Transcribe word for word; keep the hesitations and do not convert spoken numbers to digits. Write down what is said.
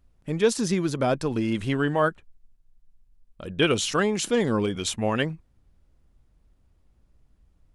And just as he was about to leave, he remarked, "I did a strange thing early this morning."